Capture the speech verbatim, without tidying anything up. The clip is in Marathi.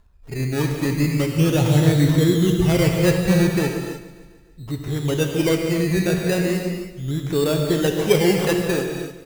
रिमोट केबिनमध्ये राहण्याविषयी मी फार अस्वस्थ होतो. जिथे मदतीला कोणीही नसल्याने मी चोरांचे लक्ष्य होऊ शकतो.